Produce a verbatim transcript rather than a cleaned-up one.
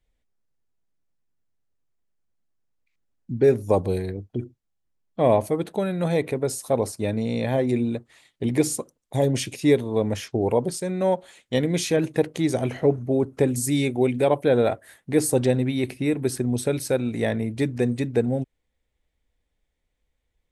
بالضبط. اه، فبتكون انه هيك بس خلص، يعني هاي ال- القصة هاي مش كثير مشهورة، بس انه يعني مش التركيز على الحب والتلزيق والقرف، لا لا لا، قصة جانبية كثير، بس المسلسل يعني جدا جدا ممتع.